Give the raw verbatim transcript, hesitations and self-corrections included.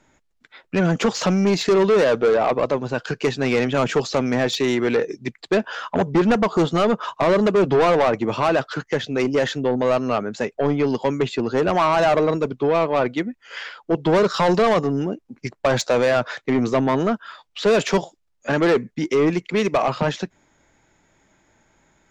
Bilmiyorum, hani çok samimi ilişkiler oluyor ya böyle abi, adam mesela kırk yaşına gelmiş ama çok samimi, her şeyi böyle dip dibe, ama birine bakıyorsun abi, aralarında böyle duvar var gibi, hala kırk yaşında elli yaşında olmalarına rağmen, mesela on yıllık on beş yıllık değil ama hala aralarında bir duvar var gibi, o duvarı kaldıramadın mı ilk başta veya ne bileyim zamanla, bu sefer çok, hani böyle bir evlilik gibi değil, bir arkadaşlık